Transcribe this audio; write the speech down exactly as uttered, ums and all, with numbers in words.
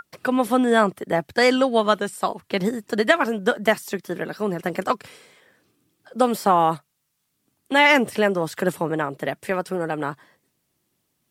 kommer få nya antidepp. Det är lovade saker hit. Och det, det var en destruktiv relation helt enkelt. Och de sa, när jag äntligen då skulle få min antidepp, för jag var tvungen att lämna